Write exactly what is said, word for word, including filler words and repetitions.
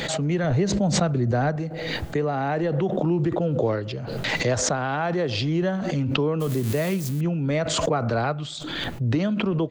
assumir a responsabilidade pela área do Clube Concórdia. Essa área gira em torno de dez mil metros quadrados dentro do